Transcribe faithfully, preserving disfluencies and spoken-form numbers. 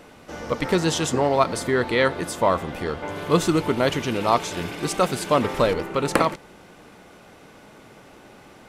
But because it's just normal atmospheric air, it's far from pure. Mostly liquid nitrogen and oxygen, this stuff is fun to play with, but as comp